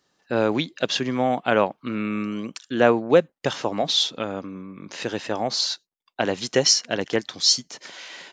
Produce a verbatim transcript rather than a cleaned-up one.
Euh, oui, absolument. Alors, hum, la web performance euh, fait référence à la vitesse à laquelle ton site